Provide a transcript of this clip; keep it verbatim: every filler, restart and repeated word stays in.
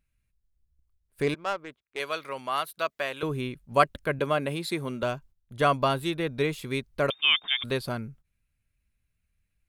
ਫਿਲਮਾਂ ਵਿਚ ਕੇਵਲ ਰੋਮਾਂਸ ਦਾ ਪਹਿਲੂ ਹੀ ਵੱਟ-ਕੱਢਵਾਂ ਨਹੀਂ ਸੀ ਹੁੰਦਾ, ਜਾਂਬਾਜ਼ੀ ਦੇ ਦ੍ਰਿਸ਼ ਵੀ ਤੜਕਦੇ ਸਨ.